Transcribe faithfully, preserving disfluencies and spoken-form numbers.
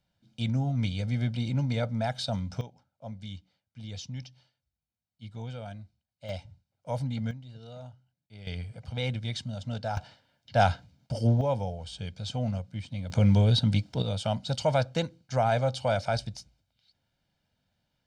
endnu mere. Vi vil blive endnu mere opmærksomme på, om vi bliver snydt i gåseøjne af offentlige myndigheder, øh, af private virksomheder og sådan noget, der, der bruger vores øh, personoplysninger på en måde, som vi ikke bryder os om. Så jeg tror faktisk, den driver, tror jeg faktisk, vil